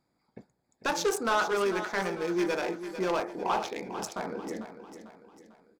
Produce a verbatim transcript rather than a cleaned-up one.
That's just not really the kind of movie that I feel like watching this time of year.